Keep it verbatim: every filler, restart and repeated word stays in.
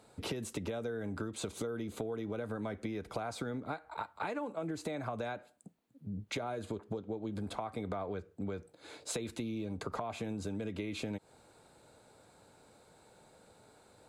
kids together in groups of thirty, forty, whatever it might be at the classroom. I, I, I don't understand how that jives with what, what we've been talking about with, with safety and precautions and mitigation.